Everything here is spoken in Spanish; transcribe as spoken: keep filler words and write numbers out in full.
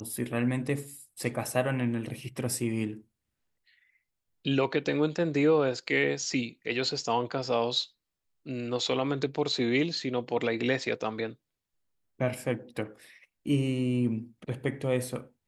si realmente f- se casaron en el registro civil. Lo que tengo entendido es que sí, ellos estaban casados no solamente por civil, sino por la iglesia también. Perfecto. Y respecto a eso,